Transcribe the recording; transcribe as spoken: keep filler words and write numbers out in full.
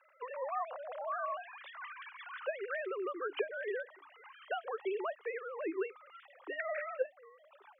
Number generator. Stop working in my favor lately.